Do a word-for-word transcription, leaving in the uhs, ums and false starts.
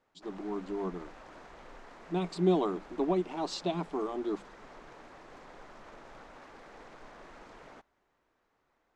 The board's order. Max Miller, the White House staffer under